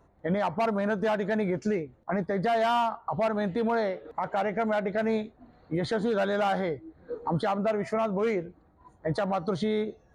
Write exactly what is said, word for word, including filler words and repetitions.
यांनी अपार मेहनत या ठिकाणी घेतली आणि त्याच्या या अपार मेहनतीमुळे हा कार्यक्रम या ठिकाणी यशस्वी झालेला आहे। आमचे आमदार विश्वनाथ भोईर यांच्या मातोश्री